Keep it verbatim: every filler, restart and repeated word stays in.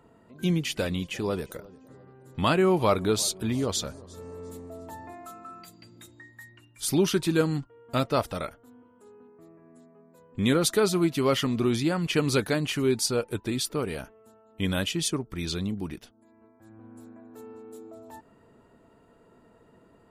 и мечтаний человека. Марио Варгас Льоса. Слушателям от автора. Не рассказывайте вашим друзьям, чем заканчивается эта история, иначе сюрприза не будет.